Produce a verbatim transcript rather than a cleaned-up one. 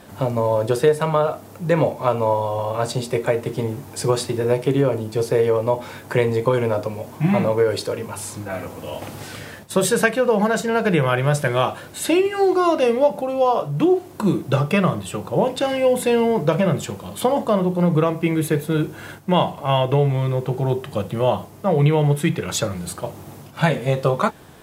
あの女性様でもあの安心して快適に過ごしていただけるように女性用のクレンジングオイルなども、うん、あのご用意しております。なるほど。そして先ほどお話の中でもありましたが、専用ガーデンはこれはドッグだけなんでしょうか、ワンちゃん用専用だけなんでしょうか。その他のところのグランピング施設、まあ、ドームのところとかにはお庭もついてらっしゃるんですか。はい、えーと